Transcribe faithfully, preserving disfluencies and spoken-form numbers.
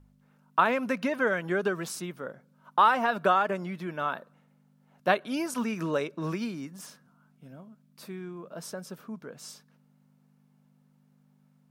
I am the giver and you're the receiver. I have God and you do not. That easily la- leads, you know, to a sense of hubris.